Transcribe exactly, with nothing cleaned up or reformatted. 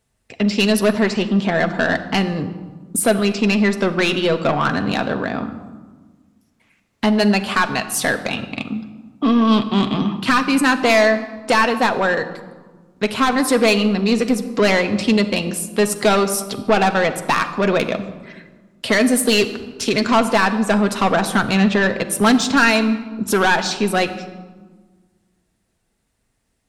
and Tina's with her taking care of her, and suddenly Tina hears the radio go on in the other room. And then the cabinets start banging. Mm-mm-mm. Kathy's not there. Dad is at work. The cabinets are banging. The music is blaring. Tina thinks, this ghost, whatever, it's back. What do I do? Karen's asleep. Tina calls Dad, who's a hotel restaurant manager. It's lunchtime. It's a rush. He's like,